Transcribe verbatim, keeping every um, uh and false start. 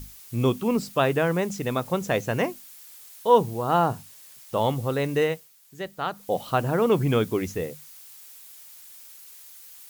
নতুন স্পাইডাৰমেন চিনেমাখন চাইছানে? অহ ৱাহ, টম হলেণ্ডে যে তাত অসাধাৰণ অভিনয় কৰিছে।